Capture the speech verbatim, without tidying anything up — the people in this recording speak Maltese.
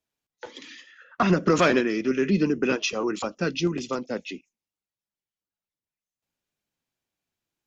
Aħna pprovajna ngħidu li rridu nibbilanċjaw il-vantaġġi u l-iżvantaġġi.